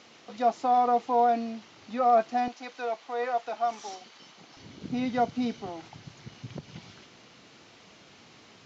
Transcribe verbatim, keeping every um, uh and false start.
you're sorrowful and you are attentive to the prayer of the humble. Hear your people.